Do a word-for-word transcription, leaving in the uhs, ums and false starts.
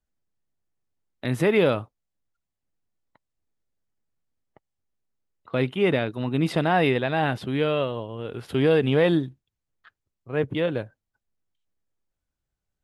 ¿En serio? Cualquiera, como que no hizo nadie, de la nada, subió, subió de nivel, re piola.